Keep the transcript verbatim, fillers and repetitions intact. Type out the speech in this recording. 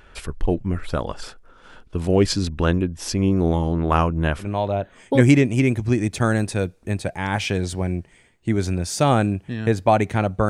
for Pope Marcellus. The voices blended, singing alone, loud and effort, and all that. Well, you know, he didn't he didn't completely turn into into ashes when he was in the sun. Yeah. His body kind of burned